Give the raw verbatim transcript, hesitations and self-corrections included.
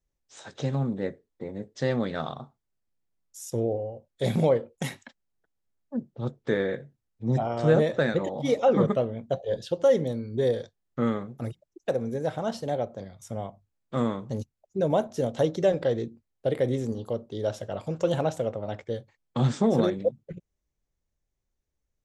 酒飲んでってめっちゃエモいな。そう、エモい。だって、ネットああね、やったんやめっちゃ気ろ。合うよ、多分。だって初対面で、うん、あの、現地でも全然話してなかったのよ。その、うん。何のマッチの待機段階で誰かディズニー行こうって言い出したから、本当に話したことがなくて、あ、そうそれなんや。